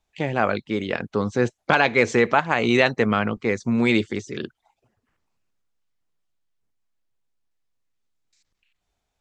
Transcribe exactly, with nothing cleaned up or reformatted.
que es la Valquiria. Entonces, para que sepas ahí de antemano que es muy difícil.